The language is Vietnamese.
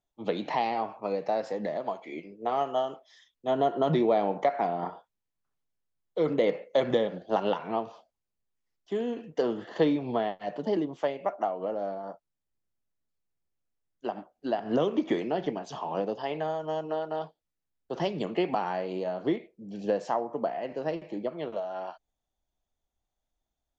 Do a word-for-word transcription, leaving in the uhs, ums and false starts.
vị tha không, và người ta sẽ để mọi chuyện nó nó nó nó nó đi qua một cách là êm đẹp, êm đềm, lặng lặng không? Chứ từ khi mà tôi thấy Liam Payne bắt đầu gọi là làm làm lớn cái chuyện đó trên mạng xã hội, tôi thấy nó nó nó nó tôi thấy những cái bài uh, viết về sau của bả, tôi thấy kiểu giống như là